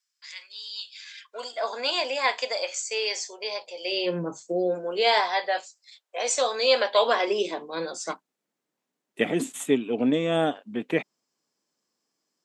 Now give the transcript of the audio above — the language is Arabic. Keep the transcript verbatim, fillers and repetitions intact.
أغانيه، والأغنية ليها كده إحساس وليها كلام مفهوم وليها هدف، تحس أغنية متعوبة عليها بمعنى أصح. تحس الأغنية بتحكي